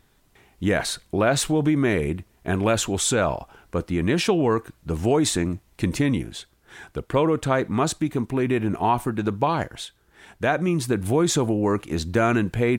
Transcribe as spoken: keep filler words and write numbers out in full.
Yes, less will be made and less will sell, but the initial work, the voicing, continues. The prototype must be completed and offered to the buyers. That means that voiceover work is done and paid